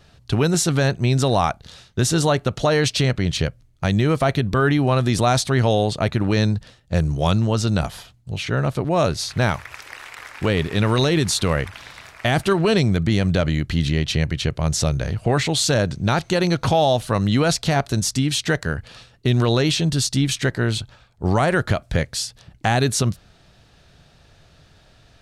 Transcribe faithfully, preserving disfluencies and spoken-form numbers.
To win this event means a lot. This is like the Players' Championship. I knew if I could birdie one of these last three holes, I could win, and one was enough. Well, sure enough, it was. Now, Wade, in a related story, after winning the B M W P G A Championship on Sunday, Horschel said not getting a call from U S captain Steve Stricker in relation to Steve Stricker's Ryder Cup picks added some